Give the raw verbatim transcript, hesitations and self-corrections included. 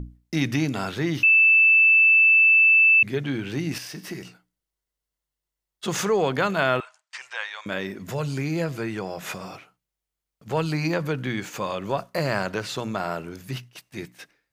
I dina rike ligger du risigt till. Så frågan är till dig och mig, vad lever jag för? Vad lever du för? Vad är det som är viktigt